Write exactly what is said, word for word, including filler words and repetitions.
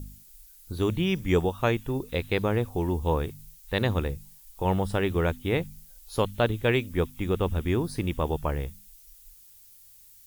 যদি ব্যৱসায়টো একেবাৰে সৰু হয়, তেনেহ'লে কৰ্মচাৰীগৰাকীয়ে স্বত্বাধিকাৰীক ব্যক্তিগতভাৱেও চিনি পাব পাৰে।